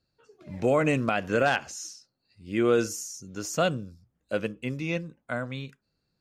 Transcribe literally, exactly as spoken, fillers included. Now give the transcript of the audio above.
Born in Madras, he was the son of an Indian Army